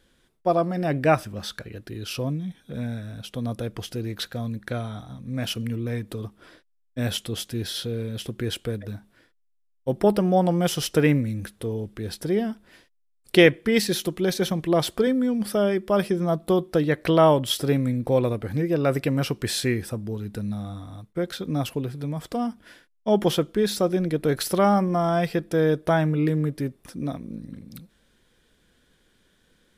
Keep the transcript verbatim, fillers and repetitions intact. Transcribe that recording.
παραμένει αγκάθι βασικά για τη Sony ε, στο να τα υποστηρίξει κανονικά μέσω emulator έστω στις, ε, στο πι ες φάιβ. Οπότε μόνο μέσω streaming το πι ες θρι. Και επίσης στο PlayStation Plus Premium θα υπάρχει δυνατότητα για cloud streaming όλα τα παιχνίδια, δηλαδή και μέσω πι σι θα μπορείτε να, παίξετε, να ασχοληθείτε με αυτά. Όπως επίσης θα δίνει και το extra να έχετε time limited, να,